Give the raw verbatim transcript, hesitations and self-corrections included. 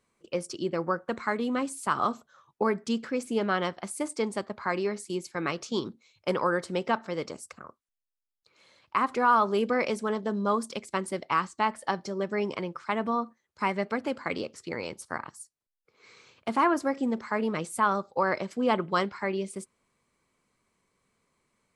is to either work the party myself or decrease the amount of assistance that the party receives from my team in order to make up for the discount. After all, labor is one of the most expensive aspects of delivering an incredible private birthday party experience for us. If I was working the party myself, or if we had one party assistant